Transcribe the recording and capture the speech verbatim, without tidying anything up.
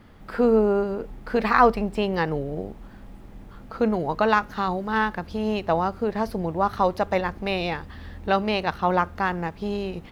คือคือถ้าเอาจริงๆอ่ะหนูคือหนูก็รักเขามากกับพี่แต่ว่าคือถ้าสมมุติว่าเขาจะไปรักเมย์อ่ะแล้วเมย์กับเขารักกันนะพี่